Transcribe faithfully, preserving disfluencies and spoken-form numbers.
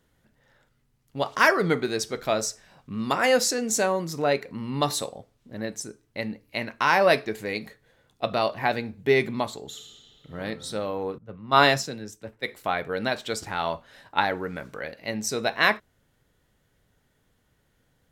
Well, I remember this because myosin sounds like muscle, and it's and and I like to think about having big muscles, right? So the myosin is the thick fiber, and that's just how I remember it. And so the act